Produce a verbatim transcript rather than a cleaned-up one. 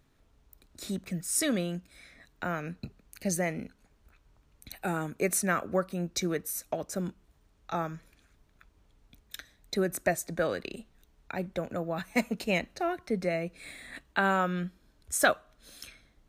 keep consuming, um, because then um, it's not working to its ultimate, um, to its best ability. I don't know why I can't talk today. Um, so